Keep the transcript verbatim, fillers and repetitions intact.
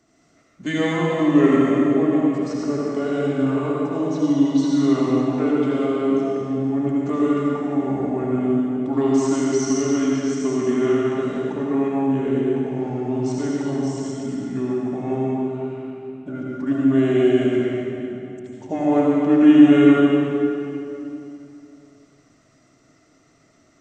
Dígame primero, bonitas carteras con sus amuralladas, muy bonito ver cómo, bueno, el proceso de la historia acá de Colombia y cómo se constituyó como el primer, como el primer